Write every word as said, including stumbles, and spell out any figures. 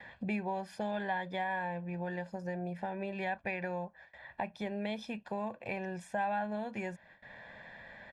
Vivo sola ya, vivo lejos de mi familia, pero aquí en México el sábado diez